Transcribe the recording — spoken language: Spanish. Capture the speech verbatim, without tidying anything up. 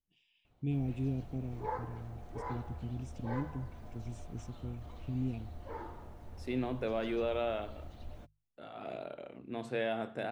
me va a ayudar para, para, pues, para tocar el instrumento. Entonces, eso fue genial. Sí, ¿no? Te va a ayudar a, a, no sé, a,